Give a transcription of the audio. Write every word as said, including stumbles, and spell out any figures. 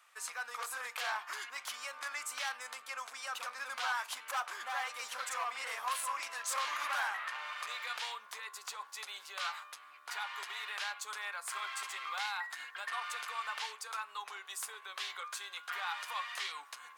시간은 거스를까 내 귀엔 들리지 않는 인기를 위한 병든 음악 힙합 나에게 현재와 미래 헛소리들 전부 그만 네가 뭔 돼지적질이야 자꾸 이래라 저래라 설치지 마 난 어쨌거나 모자란 놈을 비스듬히 걸치니까 fuck you